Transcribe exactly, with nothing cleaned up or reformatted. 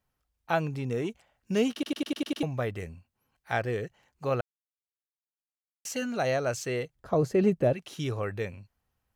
आं दिनै नै कि.गि. खम बायदों आरो गलादारआ बेसेन लायालासे खावसे लिटार घि हरदों।